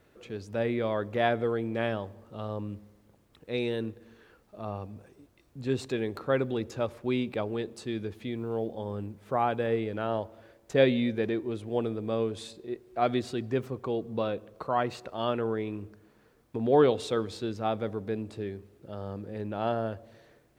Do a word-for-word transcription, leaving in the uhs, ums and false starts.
as they are gathering now. Um, and um, just an incredibly tough week. I went to the funeral on Friday, and I'll tell you that it was one of the most, obviously difficult, but Christ-honoring memorial services I've ever been to. Um, and I